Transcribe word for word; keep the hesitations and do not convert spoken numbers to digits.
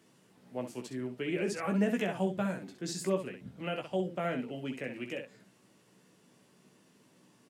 Wonderful to be. I never get a whole band. This is lovely. I mean, I had a whole band all weekend. We get